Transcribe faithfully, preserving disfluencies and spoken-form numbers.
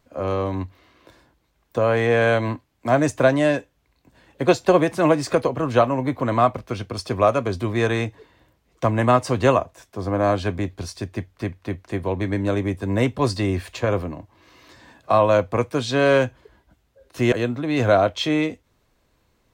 Um, to je na jedné straně, jako z toho věcného hlediska to opravdu žádnou logiku nemá, protože prostě vláda bez důvěry tam nemá co dělat. To znamená, že by prostě ty, ty, ty, ty volby by měly být nejpozději v červnu. Ale protože ty jednotliví hráči